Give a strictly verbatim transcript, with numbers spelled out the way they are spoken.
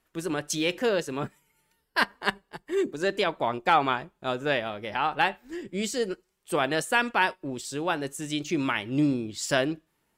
不是什么捷克什么，不是掉广告吗？哦，对 ，OK， 好，来，于是转了三百五十万的资金去买女神